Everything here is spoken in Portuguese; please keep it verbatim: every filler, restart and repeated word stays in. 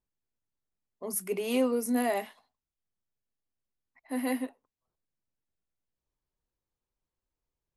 Os grilos, né?